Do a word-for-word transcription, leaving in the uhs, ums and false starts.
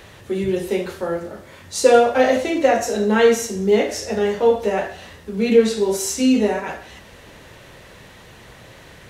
for you to think further. So I think that's a nice mix, and I hope that the readers will see that.